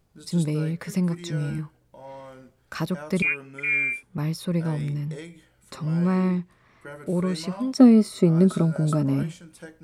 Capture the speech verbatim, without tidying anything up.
지금 매일 그 생각 중이에요. 가족들이 말소리가 없는 정말 오롯이 혼자일 수 있는 그런 공간에